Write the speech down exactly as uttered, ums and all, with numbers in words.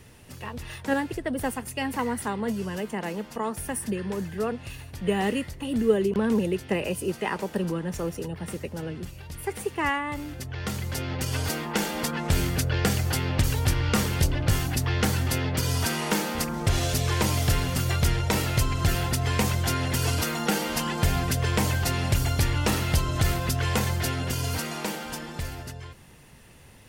kan. Nah, nanti kita bisa saksikan sama-sama gimana caranya proses demo drone dari T dua puluh lima milik Tri S I T atau Tribuana Solusi Inovasi Teknologi. Saksikan!